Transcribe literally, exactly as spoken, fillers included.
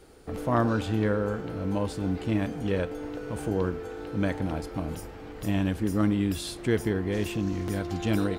Farmers here, uh, most of them can't yet afford a mechanized pump. And if you're going to use strip irrigation, you have to generate